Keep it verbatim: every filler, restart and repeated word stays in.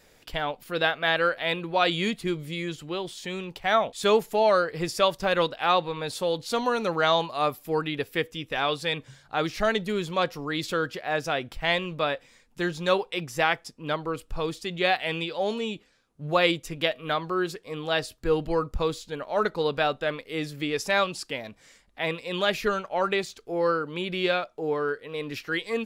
count for that matter, and why YouTube views will soon count. So far, his self-titled album has sold somewhere in the realm of forty to fifty thousand. I was trying to do as much research as I can, but there's no exact numbers posted yet, and the only way to get numbers, unless Billboard posts an article about them, is via SoundScan. And unless you're an artist or media or an industry influencer,